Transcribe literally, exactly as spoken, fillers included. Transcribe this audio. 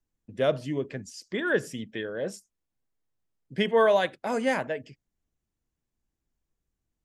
dubs you a conspiracy theorist, people are like, oh yeah, that